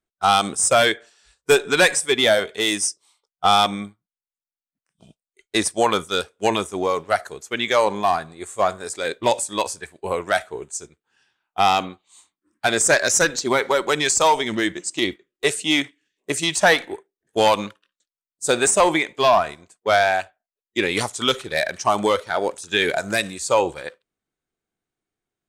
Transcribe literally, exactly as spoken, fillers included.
Um, so the the next video is um, is one of the one of the world records. When you go online, you'll find there's lots and lots of different world records, and um, and essentially when, when you're solving a Rubik's Cube, if you if you take one, so they're solving it blind, where you know you have to look at it and try and work out what to do, and then you solve it.